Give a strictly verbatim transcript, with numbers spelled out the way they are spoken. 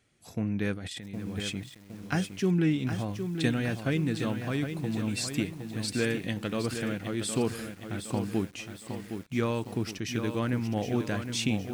خونده و شنیده باشیم. از جمله اینها جنایت‌های نظام‌های کمونیستی مثل انقلاب خمرهای سرخ در کامبوج یا کشته شدگان مائو در چین